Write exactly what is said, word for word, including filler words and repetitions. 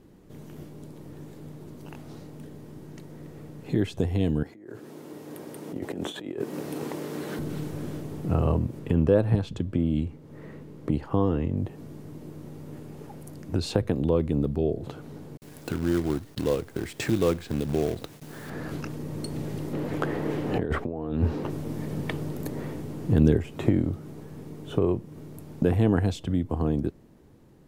Here's the hammer here. You can see it. Um, and that has to be behind the second lug in the bolt, the rearward lug. There's two lugs in the bolt. There's one, and there's two. So the hammer has to be behind it.